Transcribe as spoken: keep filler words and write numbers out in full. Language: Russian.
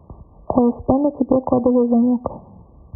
эй эс пи на тебе кодовый замок.